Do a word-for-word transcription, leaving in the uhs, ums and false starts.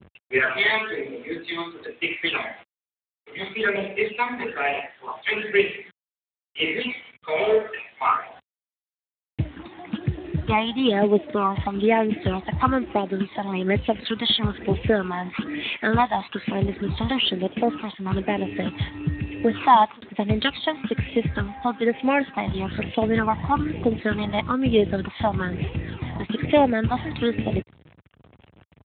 reagieren zur Inhibition zu der Dickfilament. The new filament is amplified for three reasons, cold, and fire. The idea was born from the answer of the common problems and limits of traditional sports filaments and led us to find a new solution that both personally benefit. We thought that an injection stick system would be the smartest idea for solving our problems concerning the omega of the filament. The stick filament doesn't resist